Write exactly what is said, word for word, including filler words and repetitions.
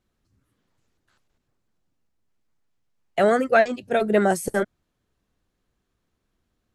É uma linguagem de programação